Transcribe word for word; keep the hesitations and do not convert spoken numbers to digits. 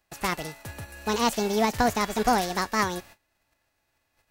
property when asking the U S Post Office employee about following